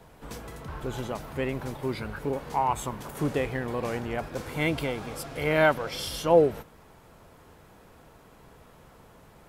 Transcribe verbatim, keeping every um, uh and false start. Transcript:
This is a fitting conclusion to an awesome food day here in Little India. The pancake is ever so